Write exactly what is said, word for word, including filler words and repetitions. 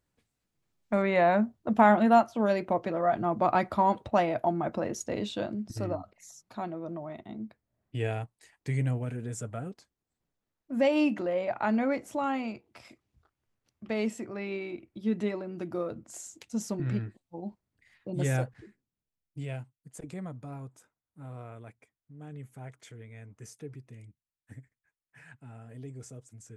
Oh yeah. Apparently that's really popular right now, but I can't play it on my PlayStation, so Mm. that's kind of annoying. Yeah. Do you know what it is about? Vaguely, I know it's like basically you're dealing the goods to some Mm. people in a Yeah. city. Yeah. It's a game about uh like manufacturing and distributing uh illegal substances.